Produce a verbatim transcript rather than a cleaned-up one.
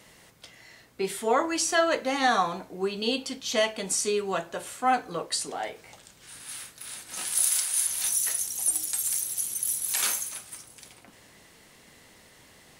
Before we sew it down, we need to check and see what the front looks like.